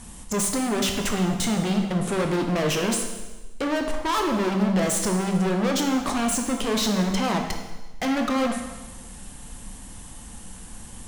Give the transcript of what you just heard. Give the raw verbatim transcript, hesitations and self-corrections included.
distinguish between two-beat and four-beat measures, it will probably be best to leave the original classification intact and regard